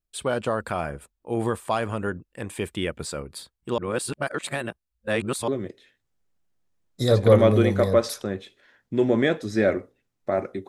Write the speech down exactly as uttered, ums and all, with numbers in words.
Swag Archive, over five hundred fifty episodes. Exatamente. E agora, desgramador incapacitante. No momento, zero. Para, eu